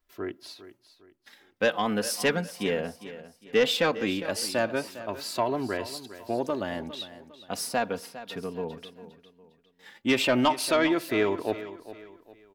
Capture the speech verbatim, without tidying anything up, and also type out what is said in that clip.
fruits. But on the seventh year there shall be a Sabbath of solemn rest for the land, a Sabbath to the Lord. You shall not sow your field or